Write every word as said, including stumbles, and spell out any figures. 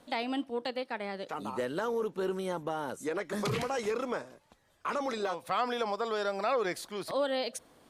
Diamond போட்டதே கிடையாது. இதெல்லாம் ஒரு பெருமையா பாஸ்? எனக்கு பெருமைடா எருமை. அடமுடில ஃபேமிலில முதல் வைரங்கனால ஒரு எக்ஸ்க்ளூசிவ் ஒரு